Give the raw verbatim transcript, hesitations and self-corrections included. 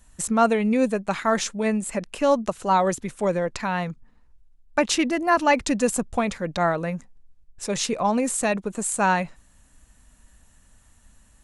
His mother knew that the harsh winds had killed the flowers before their time, but she did not like to disappoint her darling, so she only said with a sigh,